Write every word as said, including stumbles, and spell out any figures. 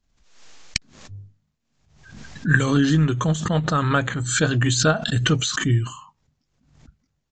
L'origine de Constantin Mac Fergusa est obscure.